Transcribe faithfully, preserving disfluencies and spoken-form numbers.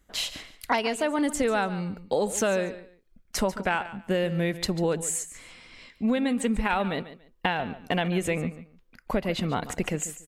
I guess I wanted to um, also talk about the move towards women's empowerment, um, and I'm using quotation marks because